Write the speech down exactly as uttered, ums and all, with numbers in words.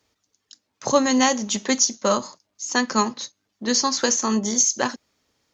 Promenade du Petit Port, cinquante, deux cent soixante-dix Bar-le-Duc